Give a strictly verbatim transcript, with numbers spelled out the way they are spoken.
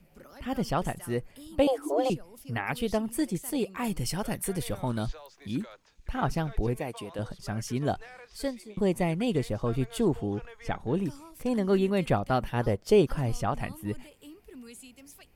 他的小毯子被狐狸拿去当自己最爱的小毯子的时候呢，咦，他好像不会再觉得很伤心了，甚至会在那个时候去祝福小狐狸可以能够因为找到他的这块小毯子